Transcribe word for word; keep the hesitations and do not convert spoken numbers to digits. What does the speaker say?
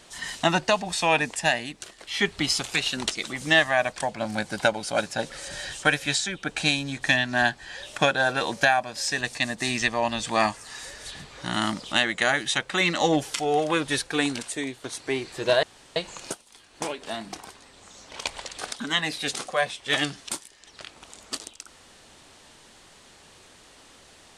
Now the double-sided tape should be sufficient. We've never had a problem with the double-sided tape, but if you're super keen you can uh, put a little dab of silicone adhesive on as well. Um, there we go. So clean all four. We'll just clean the two for speed today. Right then. And then it's just a question